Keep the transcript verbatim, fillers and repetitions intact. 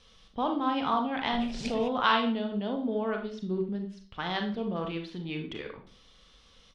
Upon my honor and soul, I know no more of his movements, plans, or motives than you do."